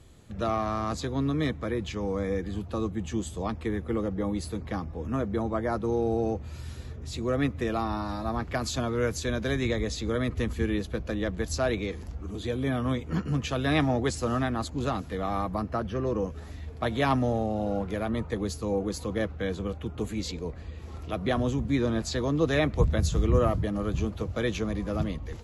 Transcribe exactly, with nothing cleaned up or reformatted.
Da, secondo me il pareggio è il risultato più giusto, anche per quello che abbiamo visto in campo. Noi abbiamo pagato sicuramente la, la mancanza di una preparazione atletica che è sicuramente inferiore rispetto agli avversari, che loro si allenano, noi non ci alleniamo, ma questo non è una scusante, va a vantaggio loro. Paghiamo chiaramente questo, questo gap soprattutto fisico, l'abbiamo subito nel secondo tempo e penso che loro abbiano raggiunto il pareggio meritatamente.